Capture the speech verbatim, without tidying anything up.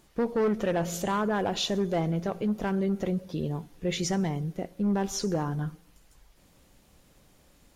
Poco oltre la strada lascia il Veneto entrando in Trentino, precisamente in Valsugana.